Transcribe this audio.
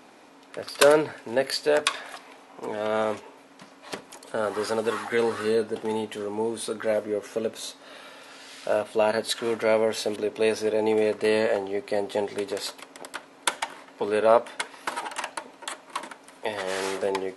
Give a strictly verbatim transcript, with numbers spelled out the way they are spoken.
That's done. Next step, uh, uh, there's another grill here that we need to remove, so grab your Phillips uh, flathead screwdriver, simply place it anywhere there and you can gently just pull it up, and then you